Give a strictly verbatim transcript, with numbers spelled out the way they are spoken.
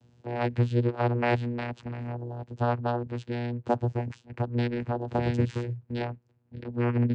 Alright, consider, I'd imagine Matt's gonna have a lot to talk about with this game. Couple things, maybe a couple couple two, three, yeah. We're gonna be